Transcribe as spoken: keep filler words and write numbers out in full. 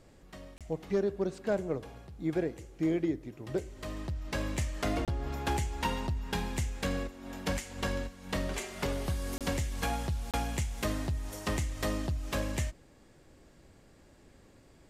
ഒട്ടേറെ പുരസ്കാരങ്ങളും ഇവരെ തേടിയെത്തിയിട്ടുണ്ട്.